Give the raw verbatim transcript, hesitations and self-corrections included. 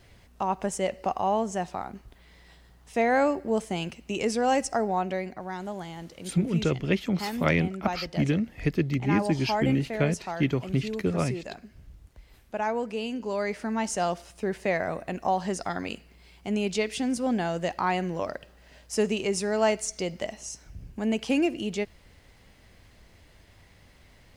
opposite Baal-Zephon. Pharaoh will think the Israelites are wandering around the land in Zum unterbrechungsfreien Abspielen hätte die Lesegeschwindigkeit jedoch nicht gereicht. But I will gain glory for myself through Pharaoh and all his army, and the Egyptians will know that I am Lord. So the Israelites did this. When the king of Egypt